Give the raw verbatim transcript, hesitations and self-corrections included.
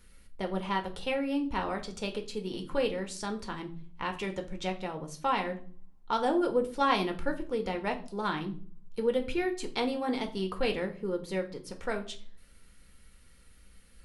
that would have a carrying power to take it to the equator sometime after the projectile was fired, although it would fly in a perfectly direct line, it would appear to anyone at the equator who observed its approach